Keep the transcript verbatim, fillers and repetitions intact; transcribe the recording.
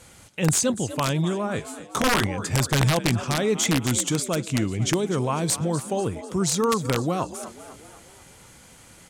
and simplifying your life. Corient has been helping high achievers just like you enjoy their lives more fully, preserve their wealth,